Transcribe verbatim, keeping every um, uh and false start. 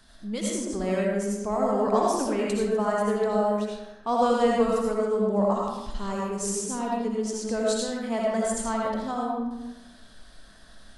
Missus Blair and Missus Barlow were also ready to advise their daughters, although they both were a little more occupied with society than Missus Gosner and had less time at home.